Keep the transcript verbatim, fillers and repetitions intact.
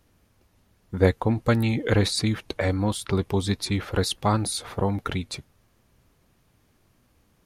The company received a mostly positive response from critics.